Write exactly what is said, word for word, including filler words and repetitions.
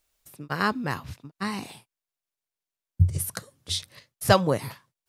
my mouth, my this coach somewhere.